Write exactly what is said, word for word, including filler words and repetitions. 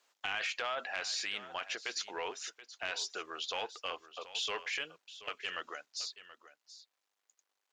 Ashdod has seen much of its growth as the result of absorption of immigrants.